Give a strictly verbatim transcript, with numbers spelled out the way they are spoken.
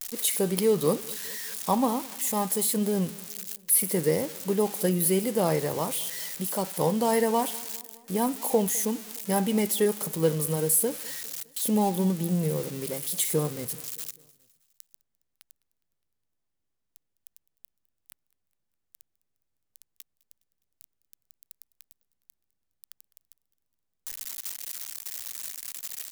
çıkabiliyordun. Ama şu an taşındığım sitede blokta yüz elli daire var. Bir katta on daire var. Yan komşum, yani bir metre yok kapılarımızın arası. Kim olduğunu bilmiyorum bile. Hiç görmedim.